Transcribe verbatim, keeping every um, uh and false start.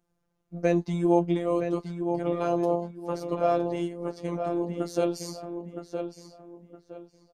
Bentivoglio and Girolamo Frescobaldi with him to Brussels.